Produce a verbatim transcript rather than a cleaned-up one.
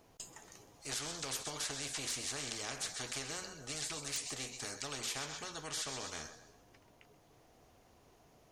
És un dels pocs edificis aïllats que queden dins del districte de l'Eixample de Barcelona.